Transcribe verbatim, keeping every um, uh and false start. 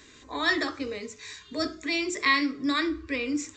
all documents, both prints and non-prints,